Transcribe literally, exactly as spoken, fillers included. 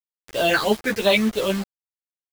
äh, aufgedrängt und